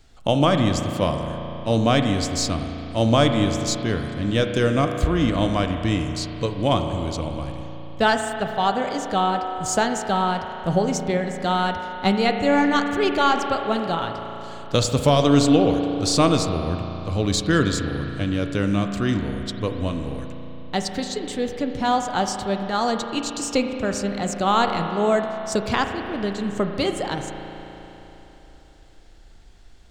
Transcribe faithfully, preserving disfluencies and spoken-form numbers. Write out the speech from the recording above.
Almighty is the Father, Almighty is the Son, Almighty is the Spirit, and yet there are not three almighty beings, but one who is almighty. Thus, the Father is God, the Son is God, the Holy Spirit is God, and yet there are not three gods, but one God. Thus the Father is Lord, the Son is Lord, the Holy Spirit is Lord, and yet there are not three Lords, but one Lord. As Christian truth compels us to acknowledge each distinct person as God and Lord, so Catholic religion forbids us